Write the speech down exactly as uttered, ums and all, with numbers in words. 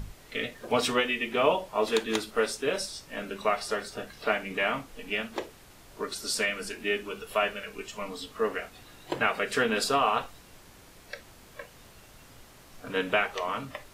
Okay, once you're ready to go, all you have to do is press this and the clock starts timing down. Again, works the same as it did with the five minute which one was programmed. Now if I turn this off and then back on,